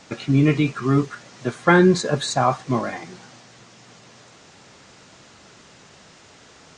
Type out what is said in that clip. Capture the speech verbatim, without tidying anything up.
the community group the Friends of South Morang.